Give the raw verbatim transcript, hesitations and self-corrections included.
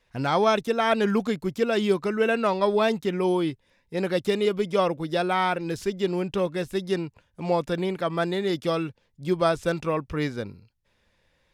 na war ci la ne luki ku ci la yo ke le no nga wan ci loy en ka chen ye bi jor ku jalar ne sijin won to ke sijin motanin ka manene chol Juba Central Prison.